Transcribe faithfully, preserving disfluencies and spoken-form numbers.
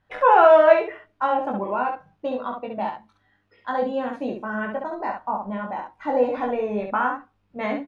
เคยเออสมมติว่าธีมเอาเป็นแบบอะไรดีอะสีฟ้าก็ต้องแบบออกแนวแบบทะเลทะเลปะแม้